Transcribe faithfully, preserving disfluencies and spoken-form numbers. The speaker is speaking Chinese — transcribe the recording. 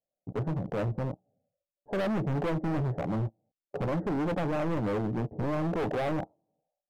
不是很关心了。现在目前关心的是什么呢？可能是一个大家认为已经平安过关了，